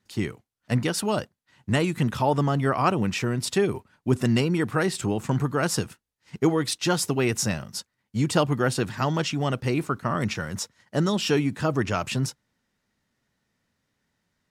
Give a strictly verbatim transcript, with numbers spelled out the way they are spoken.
Q. And guess what? Now you can call them on your auto insurance too with the Name Your Price tool from Progressive. It works just the way it sounds. You tell Progressive how much you want to pay for car insurance, and they'll show you coverage options.